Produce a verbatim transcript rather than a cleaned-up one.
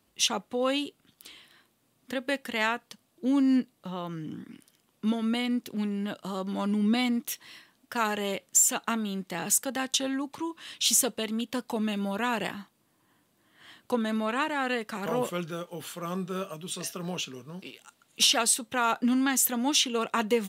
și apoi trebuie creat un um, moment, un uh, monument care să amintească de acel lucru și să permită comemorarea. Comemorarea are ca, ca un fel de ofrandă adusă strămoșilor, nu? Și asupra, nu numai strămoșilor, a, de,